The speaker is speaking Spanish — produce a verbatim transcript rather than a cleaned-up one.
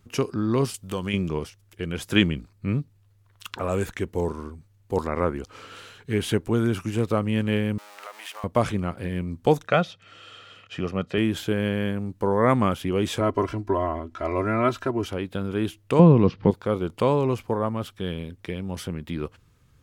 los domingos en streaming, ¿m? a la vez que por, por la radio. Eh, se puede escuchar también en la misma página en podcast. Si os metéis en programas y vais a, por ejemplo, a Calor en Alaska, pues ahí tendréis todos los podcasts de todos los programas que, que hemos emitido.